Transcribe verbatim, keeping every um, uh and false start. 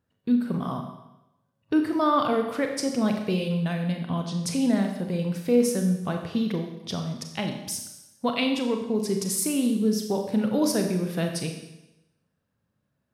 Ucumar. Ucumar are a cryptid-like being known in Argentina for being fearsome bipedal giant apes. What Angel reported to see was what can also be referred to